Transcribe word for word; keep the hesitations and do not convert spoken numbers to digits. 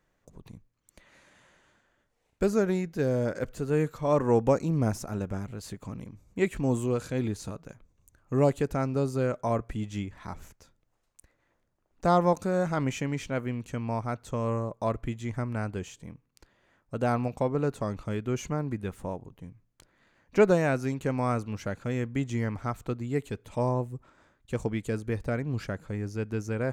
بودیم. بذارید ابتدای کار رو با این مسئله بررسی کنیم. یک موضوع خیلی ساده. راکت انداز آر پی جی هفت. در واقع همیشه میشنویم که ما حتی آر پی جی هم نداشتیم و در مقابل تانک های دشمن بی‌دفاع بودیم. جدای از این که ما از موشک های بی جی ام هفتاد و یک تاو که خب یکی از بهترین موشک های ضد زره